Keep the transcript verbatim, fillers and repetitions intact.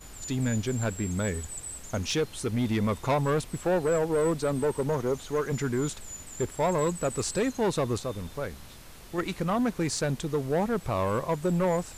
steam engine had been made, and ships the medium of commerce before railroads and locomotives were introduced, it followed that the staples of the Southern Plains were economically sent to the water power of the North